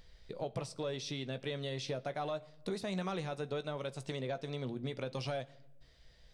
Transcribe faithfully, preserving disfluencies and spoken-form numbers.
oprsklejší, nepríjemnejší a tak, ale tu by sme ich nemali hádzať do jedného vreca s tými negatívnymi ľuďmi, pretože